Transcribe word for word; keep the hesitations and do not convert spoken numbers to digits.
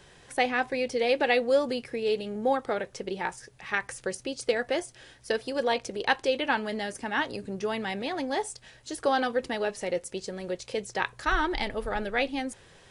I have for you today, but I will be creating more productivity hacks, hacks for speech therapists. So if you would like to be updated on when those come out, you can join my mailing list. Just go on over to my website at speech and language kids dot com, and over on the right hand